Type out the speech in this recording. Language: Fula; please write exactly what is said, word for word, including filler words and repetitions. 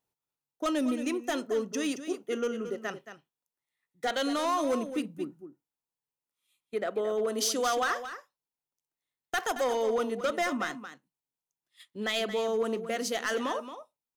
kono mi limtan ɗo joyi ɓurɗe lollude tan. gaɗanno woni pitbull, ɗiɗaɓo woni chihuahua, tataɓo woni doberman, nayeɓo woni berger allemand,